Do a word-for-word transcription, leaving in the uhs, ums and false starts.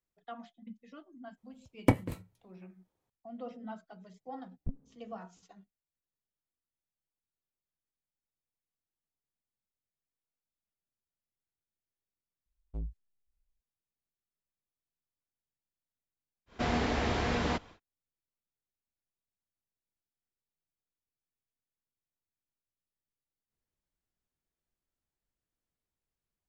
потому что медвежонок у нас будет светлый тоже. Он должен у нас как бы с фоном сливаться.